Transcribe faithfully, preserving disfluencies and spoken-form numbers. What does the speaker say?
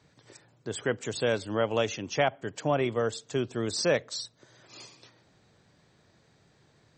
The Scripture says in Revelation chapter twenty, verse two through six,